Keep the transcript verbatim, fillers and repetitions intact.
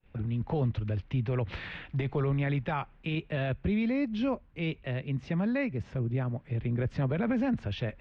un incontro dal titolo Decolonialità e eh, privilegio, e eh, insieme a lei, che salutiamo e ringraziamo per la presenza, c'è